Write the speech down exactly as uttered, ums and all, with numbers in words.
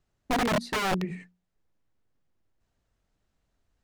Sábios